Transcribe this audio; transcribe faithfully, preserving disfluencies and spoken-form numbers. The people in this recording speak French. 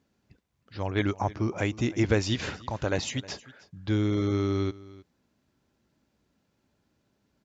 je vais enlever le un peu, a été évasif quant à la suite de